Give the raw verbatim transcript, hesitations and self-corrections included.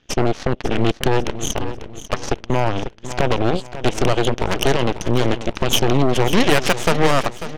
C'est le fait que les méthodes sont parfaitement scandaleuses, et c'est la raison pour laquelle on est venu à mettre les points sur les i aujourd'hui et à faire savoir